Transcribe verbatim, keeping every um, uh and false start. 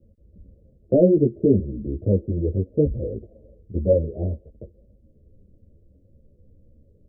"Why would a king be talking with a shepherd?" the boy asked.